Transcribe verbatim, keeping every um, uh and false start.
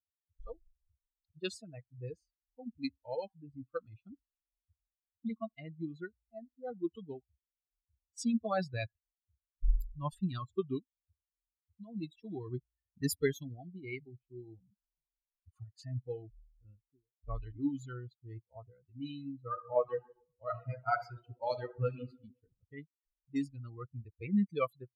So just select this, complete all of this information, click on Add User, and we are good to go. Simple as that. Nothing else to do. No need to worry. This person won't be able to, for example, uh, create other users, create other admins, or other, or have access to other plugins features. Okay, this is gonna work independently of the